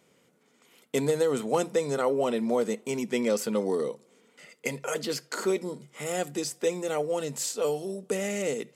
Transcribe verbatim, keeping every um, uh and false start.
And then there was one thing that I wanted more than anything else in the world. And I just couldn't have this thing that I wanted so bad.